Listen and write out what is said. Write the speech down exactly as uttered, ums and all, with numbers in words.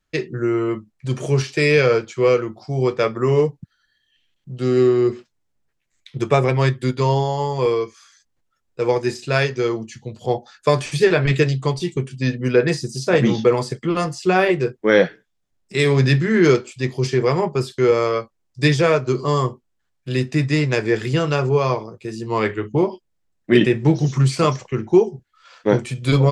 le, de projeter, euh, tu vois, le cours au tableau, de ne pas vraiment être dedans, euh, d'avoir des slides où tu comprends. Enfin, tu sais, la mécanique quantique au tout début de l'année, c'était ça. Ils nous Oui, balançaient plein de slides. ouais, Et au début, euh, tu décrochais vraiment parce que euh, déjà, de un, les T D n'avaient rien à voir quasiment avec le cours, étaient oui, beaucoup plus simples que le cours. ouais, Donc, tu te demandais